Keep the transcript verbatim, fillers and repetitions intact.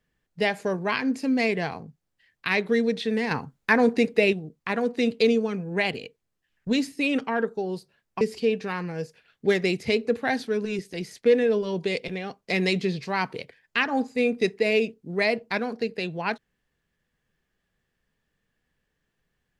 that for Rotten Tomato, I agree with Janelle. I don't think they, I don't think anyone read it. We've seen articles on these K-dramas where they take the press release, they spin it a little bit, and they and they just drop it. I don't think that they read, I don't think they watched